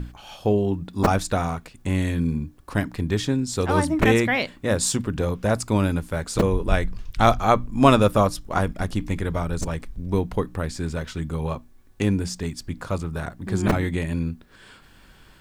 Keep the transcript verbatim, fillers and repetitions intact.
hold livestock in cramped conditions. So those oh, I think big, that's great. Yeah, super dope. That's going in effect. So like, I, I, one of the thoughts I, I keep thinking about is like, will pork prices actually go up in the States because of that? Because mm-hmm. now you're getting